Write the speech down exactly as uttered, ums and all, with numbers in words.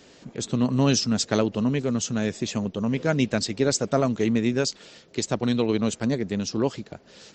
Esto no, no es una escala autonómica, no es una decisión autonómica, ni tan siquiera estatal, aunque hay medidas que está poniendo el Gobierno de España que tienen su lógica.